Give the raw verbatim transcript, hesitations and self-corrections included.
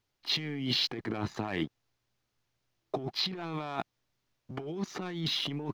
注意してください。こちらは防災種目